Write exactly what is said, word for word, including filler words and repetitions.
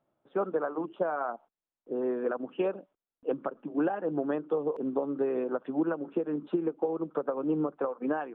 de la lucha eh, de la mujer, en particular en momentos en donde la figura de la mujer en Chile cobra un protagonismo extraordinario.